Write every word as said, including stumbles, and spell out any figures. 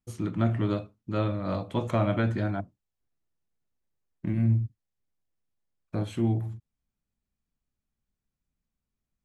اللي بناكله ده ده أتوقع نبات يعني. مم. أشوف.